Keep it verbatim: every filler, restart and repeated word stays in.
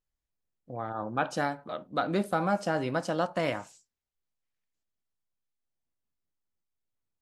Wow, matcha. Bạn, bạn biết pha matcha gì? Matcha latte à?